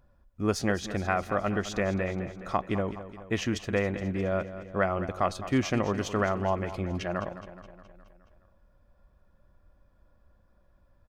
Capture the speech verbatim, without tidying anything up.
listeners can have for understanding, you know, issues today in India around the Constitution or just around lawmaking in general?